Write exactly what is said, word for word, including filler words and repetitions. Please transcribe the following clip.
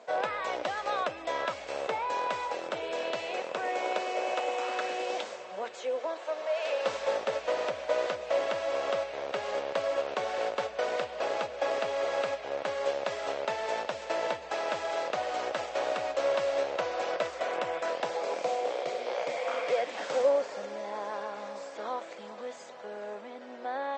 Come on now, set me free. What you want from me? Get closer now, softly whisper in my